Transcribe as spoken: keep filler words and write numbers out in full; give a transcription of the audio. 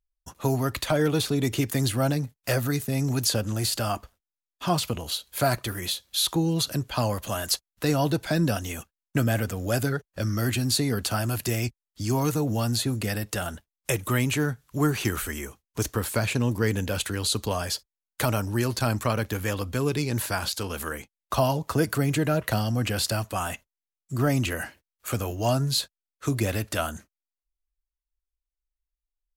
who work tirelessly to keep things running, everything would suddenly stop. Hospitals, factories, schools, and power plants, they all depend on you. No matter the weather, emergency, or time of day, you're the ones who get it done. At Grainger, we're here for you with professional-grade industrial supplies. Count on real-time product availability and fast delivery. Call, click Grainger dot com, or just stop by. Grainger, for the ones who get it done.